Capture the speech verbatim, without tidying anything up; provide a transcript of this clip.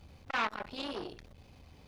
เปล่าค่ะพี่